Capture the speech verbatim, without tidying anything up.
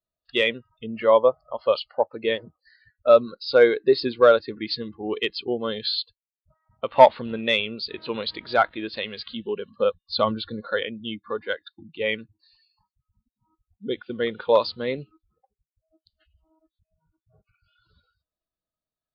game in Java, our first proper game. Um, so this is relatively simple. It's almost, apart from the names, it's almost exactly the same as keyboard input. So I'm just going to create a new project called game. Make the main class main.